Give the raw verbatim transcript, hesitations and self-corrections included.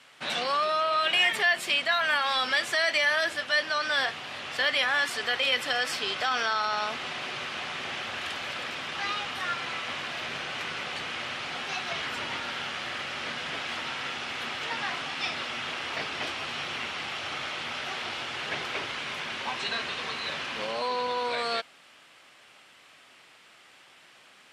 哦，列车启动了，我们十二点二十分钟的十二点二十的列车启动了。哦。